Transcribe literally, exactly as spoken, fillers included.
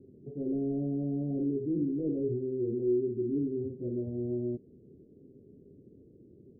فلا مضل له ومن يضلل فلا